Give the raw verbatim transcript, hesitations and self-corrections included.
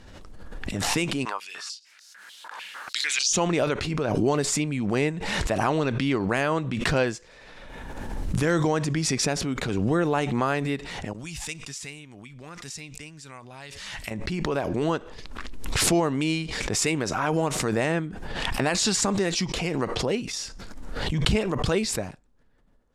and thinking of this. Because there's so many other people that want to see me win that I want to be around because they're going to be successful because we're like-minded and we think the same. We want the same things in our life, and people that want for me the same as I want for them. And that's just something that you can't replace. You can't replace that.